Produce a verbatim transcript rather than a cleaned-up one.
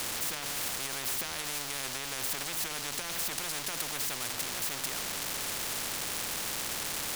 il restyling del servizio radiotaxi presentato questa mattina. Sentiamo.